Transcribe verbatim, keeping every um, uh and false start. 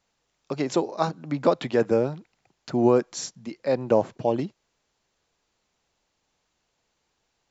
Okay, so uh, we got together towards the end of poly.